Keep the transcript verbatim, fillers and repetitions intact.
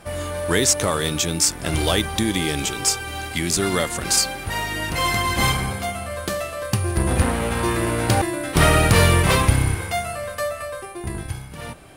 race car engines and light-duty engines. User reference.